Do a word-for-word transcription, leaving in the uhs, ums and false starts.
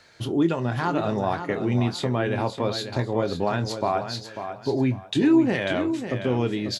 We don't know how to unlock it. We need somebody to help us take away the blind spots, but we do have abilities